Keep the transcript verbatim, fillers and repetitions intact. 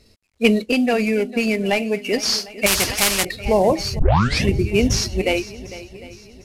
In Indo-European languages, a dependent clause usually begins with a